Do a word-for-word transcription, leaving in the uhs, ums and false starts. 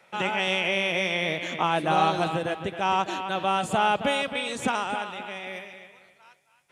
है, आला हजरत का नवासा बेमिसाल है।